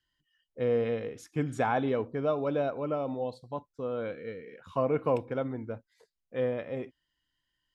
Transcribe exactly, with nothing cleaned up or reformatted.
سكيلز عاليه وكده، ولا ولا مواصفات آه، خارقه وكلام من ده. آه،